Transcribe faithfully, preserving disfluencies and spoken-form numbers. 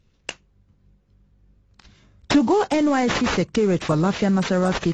To go N Y S C Secretariat for Lafia Nasarawa State